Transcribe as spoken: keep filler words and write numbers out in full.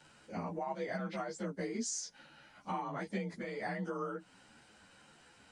uh, while they energize their base. Um, I think they anger